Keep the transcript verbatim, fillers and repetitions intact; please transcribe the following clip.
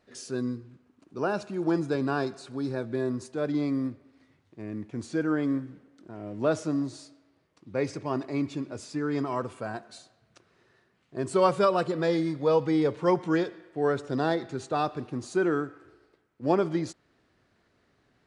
And the last few Wednesday nights, we have been studying and considering uh, lessons based upon ancient Assyrian artifacts. And so I felt like it may well be appropriate for us tonight to stop and consider one of these.